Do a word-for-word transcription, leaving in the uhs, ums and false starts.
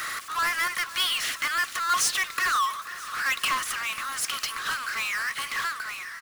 Why then the beef, and let the mustard go, cried Catherine, who was getting hungrier and hungrier.